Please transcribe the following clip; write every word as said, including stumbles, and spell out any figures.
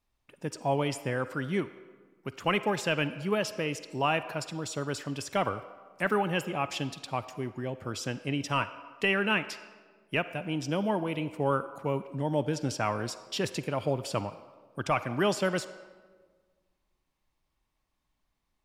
that's always there for you. With twenty-four seven U S-based live customer service from Discover, everyone has the option to talk to a real person anytime, day or night. Yep, that means no more waiting for, quote, normal business hours just to get a hold of someone. We're talking real service